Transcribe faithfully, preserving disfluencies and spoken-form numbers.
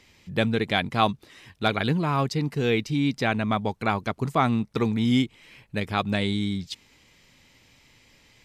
ดำเนินการครับหลากหลายเรื่องราวเช่นเคยที่จะนำมาบอกกล่าวกับคุณฟังตรงนี้นะครับใน